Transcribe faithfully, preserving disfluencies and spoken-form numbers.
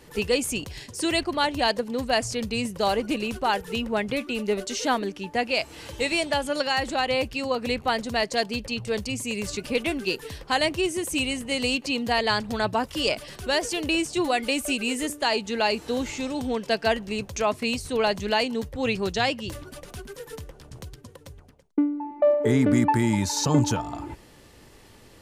ਦਿੱਤੀ ਗਈ ਸੀ। ਸੂਰਿਆ ਕੁਮਾਰ ਯਾਦਵ ਨੂੰ ਵੈਸਟ ਇੰਡੀਜ਼ ਦੌਰੇ ਦੇ ਲਈ ਭਾਰਤ ਦੀ ਵਨਡੇ ਟੀਮ ਦੇ ਵਿੱਚ ਸ਼ਾਮਲ ਕੀਤਾ ਗਿਆ। ਇਹ ਵੀ ਅੰਦਾਜ਼ਾ ਲਗਾਇਆ ਜਾ ਰਿਹਾ ਹੈ ਕਿ ਉਹ ਅਗਲੇ ਪੰਜ ਮੈਚਾਂ ਦੀ ਟੀ ट्वेंटी सीरीज़ च खेडणगे। हालांकि इस सीरीज़ दे लई टीम दा ऐलान होना बाकी है। वैस्ट इंडीज़ च वनडे सीरीज़ सताई जुलाई तो शुरू होने तक दिलीप ट्रॉफी सोलह जुलाई नूं पूरी हो जाएगी। A B P Sonja।